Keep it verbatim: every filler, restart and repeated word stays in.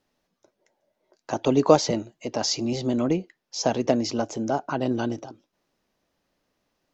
Katolikoa zen eta sinismen hori sarritan islatzen da haren lanetan.